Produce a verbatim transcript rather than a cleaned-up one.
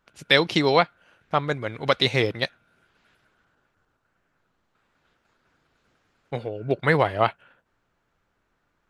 สเตลคิววะทำเป็นเหมือนอุบัติเหตุเงี้ยโอ้โหบุกไม่ไหววะ